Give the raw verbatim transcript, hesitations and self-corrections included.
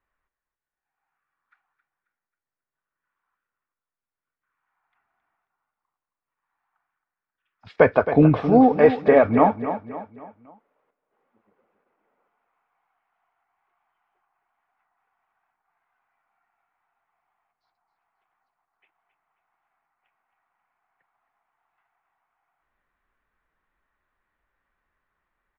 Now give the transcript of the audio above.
Aspetta, Kung Fu è esterno?